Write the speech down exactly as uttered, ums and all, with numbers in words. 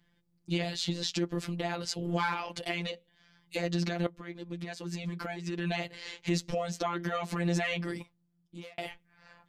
Yeah, she's a stripper from Dallas. Wild, ain't it? Yeah, just got her pregnant, but guess what's even crazier than that? His porn star girlfriend is angry. Yeah.